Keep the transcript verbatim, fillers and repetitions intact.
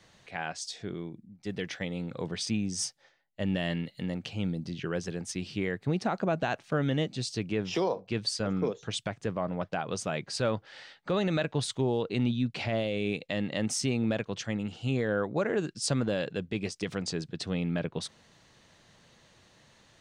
cast who did their training overseas and then and then came and did your residency here. Can we talk about that for a minute, just to give sure, give some perspective on what that was like? So going to medical school in the U K and and seeing medical training here, what are some of the, the biggest differences between medical school?